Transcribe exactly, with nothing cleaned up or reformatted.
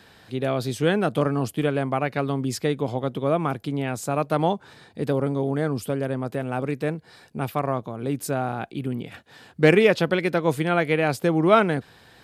Irabazi zuen, datorren ostiralean Barakaldon Bizkaiko jokatuko da Markina Zaratamo eta hurrengo gunean uztailaren batean Labriten Nafarroako Leitza Iruña. Berria txapelketako finalak ere asteburuan.